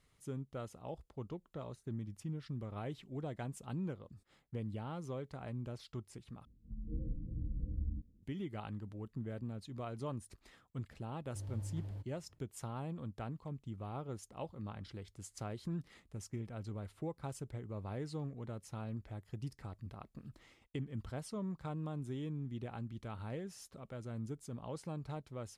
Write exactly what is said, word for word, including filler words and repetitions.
Sind das auch Produkte aus dem medizinischen Bereich oder ganz andere? Wenn ja, sollte einen das stutzig machen. Billiger angeboten werden als überall sonst. Und klar, das Prinzip erst bezahlen und dann kommt die Ware ist auch immer ein schlechtes Zeichen. Das gilt also bei Vorkasse per Überweisung oder Zahlen per Kreditkartendaten. Im Impressum kann man sehen, wie der Anbieter heißt, ob er seinen Sitz im Ausland hat, was